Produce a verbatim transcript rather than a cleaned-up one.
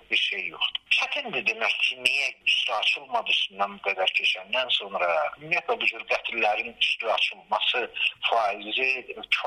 bir şey yoxdur. Çətindir demək ki, niyə üstü açılmadısından bu qədər keçəndən sonra ümumiyyətlə bu cür qətillərin üstü açılması faizi